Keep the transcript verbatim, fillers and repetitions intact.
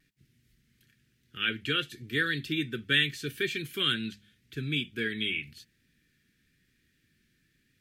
I've just guaranteed the bank sufficient funds to meet their needs.